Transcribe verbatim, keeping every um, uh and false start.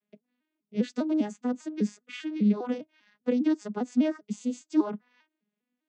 И чтобы не остаться без шевелюры, придется под смех сестер